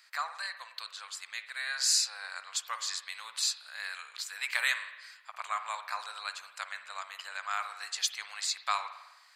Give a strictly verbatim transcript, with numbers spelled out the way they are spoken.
Calde, com tots els dimecres, en els pròxims minuts els dedicarem a parlar amb l'alcalde de l'Ajuntament de l'Ametlla de Mar de gestió municipal.